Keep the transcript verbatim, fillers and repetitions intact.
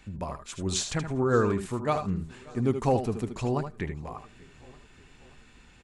box was temporarily forgotten in the cult of the collecting box.